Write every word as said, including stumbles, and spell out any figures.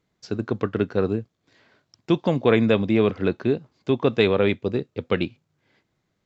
செதுக்கப்பட்டிருக்கிறது. தூக்கம் குறைந்த முதியவர்களுக்கு தூக்கத்தை வரவைப்பது எப்படி?